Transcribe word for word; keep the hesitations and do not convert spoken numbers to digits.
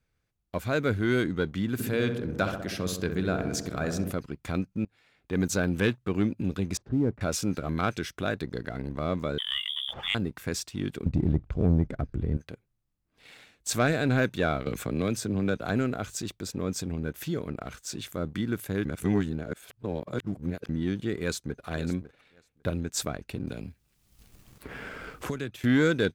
Auf halber Höhe über Bielefeld, im Dachgeschoss der Villa eines greisen Fabrikanten, der mit seinen weltberühmten Registrierkassen dramatisch pleite gegangen war, weil er Mechanik festhielt und die Elektronik ablehnte. Zweieinhalb Jahre, von neunzehnhunderteinundachtzig bis neunzehnhundertvierundachtzig, war Bielefeld Familie erst mit einem, dann mit zwei Kindern. Vor der Tür der